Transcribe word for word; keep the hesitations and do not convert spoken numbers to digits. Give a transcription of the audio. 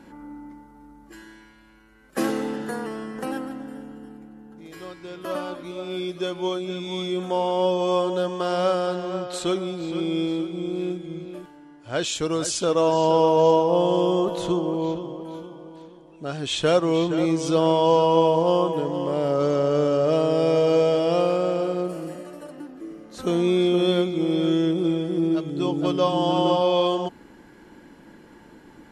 دلگیده و ایمان من تویی، حشر و صراط و محشر و میزان من تویی. عبد و غلام